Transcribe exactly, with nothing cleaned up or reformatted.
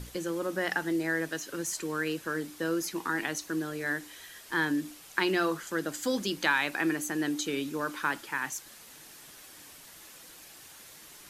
is a little bit of a narrative of a story for those who aren't as familiar. Um, I know for the full deep dive, I'm going to send them to your podcast.